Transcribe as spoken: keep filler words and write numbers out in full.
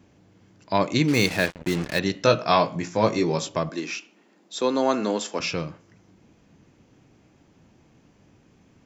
Or it may have been edited out before it was published, so no one knows for sure.